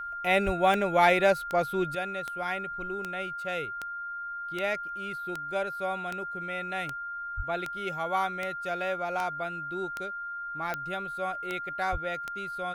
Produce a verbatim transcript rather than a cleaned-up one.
N वन virus पशुजन्य swine flu नै छै, किएक ई सुग्गर सँ मनुक्खमे नहि, बल्कि हवामे चलयवला बूंदक माध्यमसँ एकटा व्यक्ति सँ